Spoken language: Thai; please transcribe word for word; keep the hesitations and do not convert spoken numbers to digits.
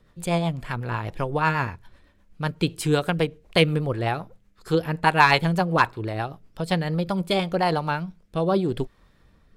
แจ้งไทม์ไลน์เพราะว่ามันติดเชื้อกันไปเต็มไปหมดแล้วคืออันตรายทั้งจังหวัดอยู่แล้วเพราะฉะนั้นไม่ต้องแจ้งก็ได้แล้วมั้งเพราะว่าอยู่ทุก